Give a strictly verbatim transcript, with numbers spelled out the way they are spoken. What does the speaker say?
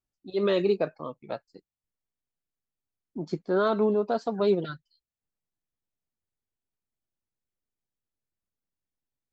ये मैं एग्री करता हूँ आपकी बात से। जितना रूल होता है सब वही बनाते